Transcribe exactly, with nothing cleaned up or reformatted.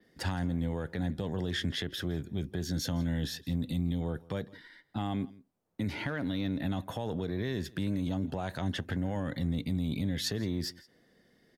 time in Newark, and I built relationships with with business owners in, in Newark. But um, inherently, and, and I'll call it what it is, being a young Black entrepreneur in the in the inner cities,